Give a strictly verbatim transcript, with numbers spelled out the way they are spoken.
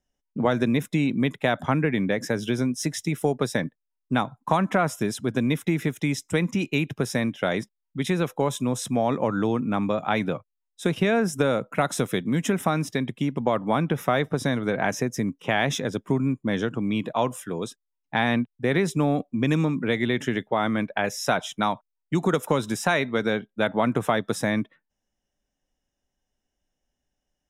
while the Nifty Mid-Cap one hundred Index has risen sixty-four percent. Now, contrast this with the Nifty fifty's twenty-eight percent rise, which is of course no small or low number either. So here's the crux of it. Mutual funds tend to keep about one to five percent of their assets in cash as a prudent measure to meet outflows, and there is no minimum regulatory requirement as such. Now, you could of course decide whether that one to five percent